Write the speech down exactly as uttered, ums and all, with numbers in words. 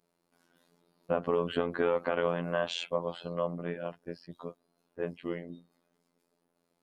La producción quedó a cargo de Nash bajo su nombre artístico The Dream.